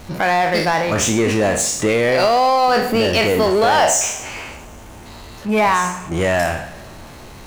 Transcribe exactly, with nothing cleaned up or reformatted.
in front of everybody. When she gives you that stare. Oh, it's the it's the look. Yeah. Yeah.